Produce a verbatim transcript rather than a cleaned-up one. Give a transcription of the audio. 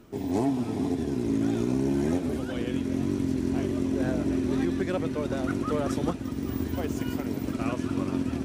Did you pick it up and throw it down? Throw it out somewhere? Probably six hundred thousand.